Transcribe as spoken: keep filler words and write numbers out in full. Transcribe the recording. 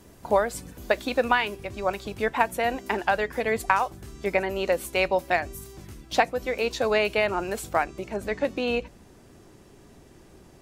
course, but keep in mind, if you want to keep your pets in and other critters out, you're going to need a stable fence. Check with your H O A again on this front, because there could be